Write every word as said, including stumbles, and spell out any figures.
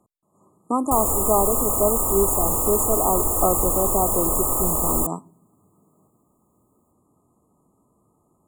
من تحصیل کرده کشور سوئیسم. سه سال آزادار در بلژیک تیم کندم.